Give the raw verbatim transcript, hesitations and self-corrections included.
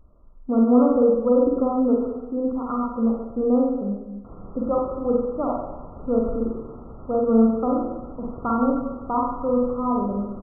When one of those woebegone looks seemed to ask an explanation, the doctor would stop to repeat, whether in French or Spanish, Basque or Italian,